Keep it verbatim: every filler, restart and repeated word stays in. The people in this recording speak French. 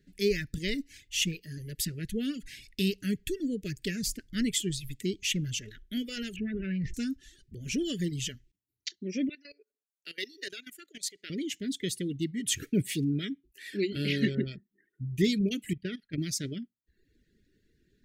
et après chez euh, l'Observatoire et un tout nouveau podcast en exclusivité chez Magellan. On va la rejoindre à l'instant. Bonjour Aurélie Jean. Bonjour Bruno. Aurélie, la dernière fois qu'on s'est parlé, je pense que c'était au début du confinement. Oui. Euh, des mois plus tard, comment ça va?